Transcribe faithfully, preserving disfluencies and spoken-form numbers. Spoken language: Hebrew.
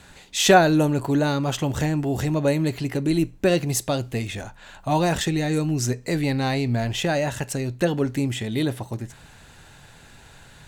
שלום לכולם, מה שלומכם? ברוכים הבאים לקליקבילי, פרק מספר תשע. האורח שלי היום הוא זאב ינאי, מאנשי היח"צ היותר בולטים שלי לפחות.